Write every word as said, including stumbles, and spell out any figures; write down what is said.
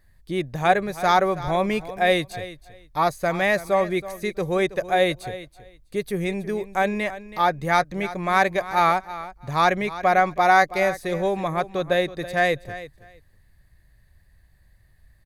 कि धर्म सार्वभौमिक अछि आ समय सँ विकसित होइत अछि, किछु हिन्दू अन्य आध्यात्मिक मार्ग आ धार्मिक परम्पराकेँ सेहो महत्व दैत छथि।